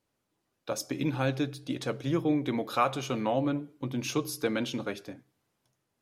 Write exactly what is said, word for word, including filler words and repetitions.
Das beinhaltet die Etablierung demokratischer Normen und den Schutz der Menschenrechte.